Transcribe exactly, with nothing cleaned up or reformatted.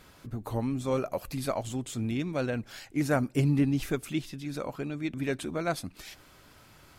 bekommen soll, auch diese auch so zu nehmen, weil dann ist er am Ende nicht verpflichtet, diese auch renoviert wieder zu überlassen.